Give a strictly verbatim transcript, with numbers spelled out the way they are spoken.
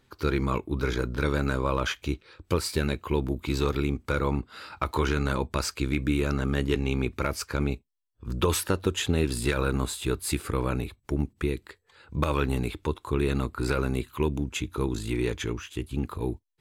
ktorý mal udržať drevené valašky, plstené klobúky s orlým perom a kožené opasky vybíjané medenými prackami v dostatočnej vzdialenosti od cifrovaných pumpiek, bavlnených podkolienok, zelených klobúčikov s diviačou štetinkou,